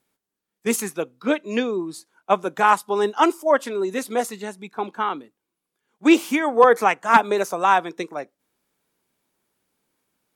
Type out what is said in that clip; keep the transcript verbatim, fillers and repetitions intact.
This is the good news of the gospel. And unfortunately, this message has become common. We hear words like God made us alive and think like,